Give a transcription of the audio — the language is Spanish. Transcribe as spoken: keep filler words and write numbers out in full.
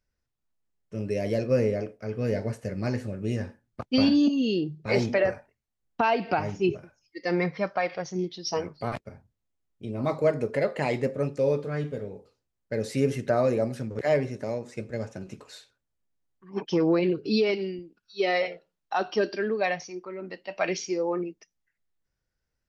donde hay algo de, al- algo de aguas termales, se me olvida. Pa, Sí, espérate. Paipa, Paipa, sí, sí, Paipa, sí, yo también fui a Paipa hace muchos la años. Paipa. Y no me acuerdo, creo que hay de pronto otros ahí, pero, pero sí he visitado, digamos, en Boyacá he visitado siempre bastanticos. Ay, qué bueno. ¿Y en, y a, a qué otro lugar así en Colombia te ha parecido bonito?